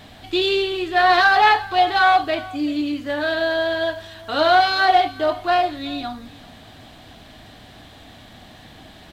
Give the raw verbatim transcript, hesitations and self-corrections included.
Bêtise, la poêle bêtise, oh les deux poêles rions.